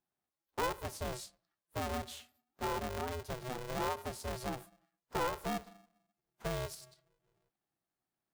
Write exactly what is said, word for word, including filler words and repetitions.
offices for which God anointed him, the offices of prophet, priest,